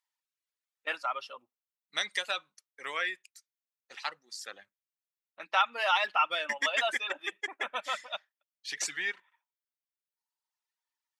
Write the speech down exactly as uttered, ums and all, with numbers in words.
ارزع يا باشا. يلا. من كتب روايه الحرب والسلام؟ انت عم عيل تعبان والله. ايه الاسئله دي؟ شكسبير،